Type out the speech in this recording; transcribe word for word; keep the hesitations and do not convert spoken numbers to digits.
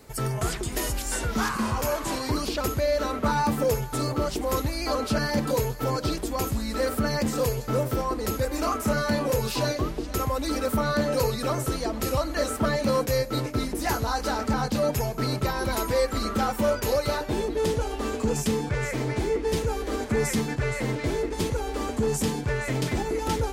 I want to use champagne and baffle. Too much money on check, oh. For G twelve we dey flex, oh. No for me, baby, no time, oh. Shake, the money you dey find, oh. You don't see, I'm you don't dey smile, oh, baby. It's ya laja kajo, Bobby Ghana, baby, kafo, oh yeah. Baby, no my kusi, baby, no my kusi, baby, no my kusi.